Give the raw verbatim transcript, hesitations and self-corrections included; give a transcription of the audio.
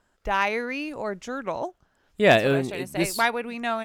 diary or journal. Yeah. It, what I was trying to say. This, Why would we know